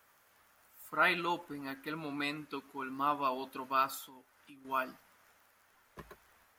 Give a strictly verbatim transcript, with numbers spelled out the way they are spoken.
fray Lope en aquel momento colmaba otro vaso igual: